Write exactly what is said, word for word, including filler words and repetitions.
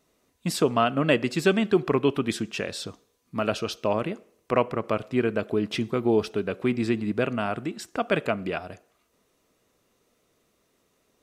Insomma, non è decisamente un prodotto di successo, ma la sua storia, proprio a partire da quel cinque agosto e da quei disegni di Bernardi, sta per cambiare.